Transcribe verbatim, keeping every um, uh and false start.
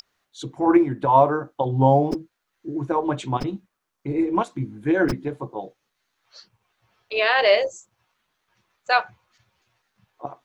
supporting your daughter alone without much money? It must be very difficult. Yeah, it is. So, uh,